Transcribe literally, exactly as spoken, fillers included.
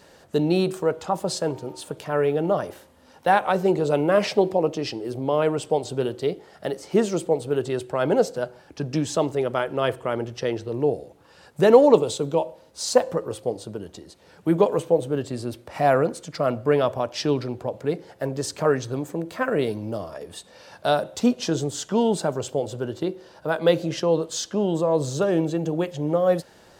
the need for a tougher sentence for carrying a knife. That, I think, as a national politician, is my responsibility, and it's his responsibility as Prime Minister to do something about knife crime and to change the law. Then all of us have got separate responsibilities. We've got responsibilities as parents to try and bring up our children properly and discourage them from carrying knives. Uh, teachers and schools have responsibility about making sure that schools are zones into which knives